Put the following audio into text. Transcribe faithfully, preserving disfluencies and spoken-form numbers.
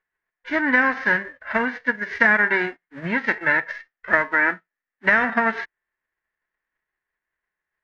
Kim Nelson, host of the Saturday Music Mix program, now hosts